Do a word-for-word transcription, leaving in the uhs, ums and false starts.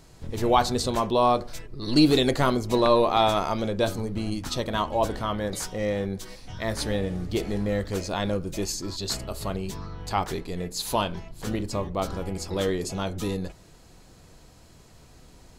If you're watching this on my blog, leave it in the comments below. Uh, I'm gonna definitely be checking out all the comments and answering and getting in there, because I know that this is just a funny topic and it's fun for me to talk about because I think it's hilarious, and I've been